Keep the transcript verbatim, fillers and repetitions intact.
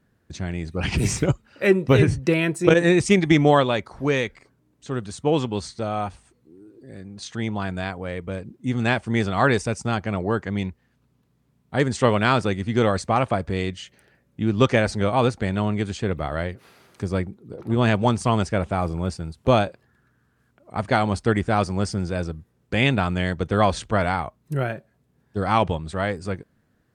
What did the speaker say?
the Chinese, but I guess so. And, but and dancing. But it seemed to be more like quick, sort of disposable stuff and streamlined that way. But even that for me as an artist, that's not going to work. I mean, I even struggle now. It's like if you go to our Spotify page, you would look at us and go, oh, this band no one gives a shit about, right? Because like we only have one song that's got a thousand listens, but I've got almost thirty thousand listens as a band on there, but they're all spread out. Right. They're albums, right? It's like